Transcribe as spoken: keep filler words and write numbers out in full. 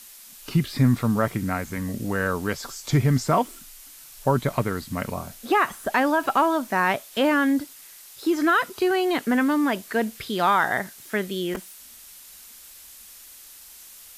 keeps him from recognizing where risks to himself or to others might lie. Yes, I love all of that. And he's not doing, at minimum, like, good P R for these